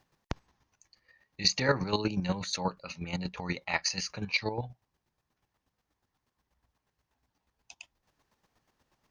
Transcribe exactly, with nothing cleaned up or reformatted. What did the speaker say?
Is there really no sort of mandatory access control?